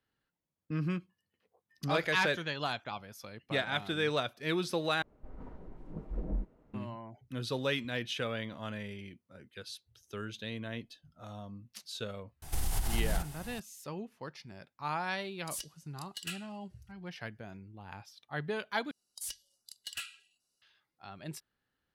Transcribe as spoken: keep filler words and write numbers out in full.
Mm-hmm. Like uh, I after said, after they left, obviously. But, yeah, after um, they left, it was the last. Oh. It was a late night showing on a, I guess, Thursday night. Um, so. Yeah, man, that is so fortunate. I uh, was not, you know, I wish I'd been last. I be, I would, um, and